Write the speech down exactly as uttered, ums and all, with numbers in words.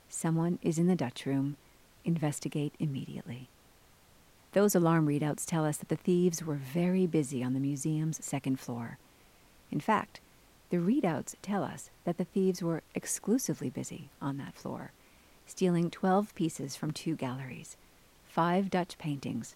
Someone is in the Dutch room. Investigate immediately. Those alarm readouts tell us that the thieves were very busy on the museum's second floor. In fact, the readouts tell us that the thieves were exclusively busy on that floor, stealing twelve pieces from two galleries, five Dutch paintings,